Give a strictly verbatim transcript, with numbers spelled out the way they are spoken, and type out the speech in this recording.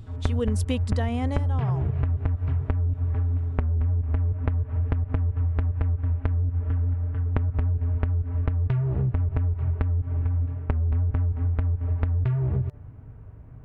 She wouldn't speak to Diana at all.